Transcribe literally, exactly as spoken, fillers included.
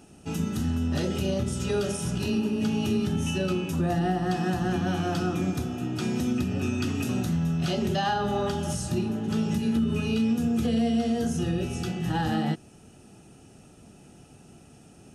against your skin so brown, and I want to sleep with you in deserts and high.